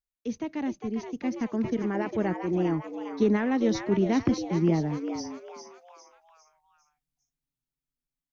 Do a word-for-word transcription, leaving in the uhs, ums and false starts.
Esta característica está confirmada por Ateneo, quien habla de oscuridad estudiada.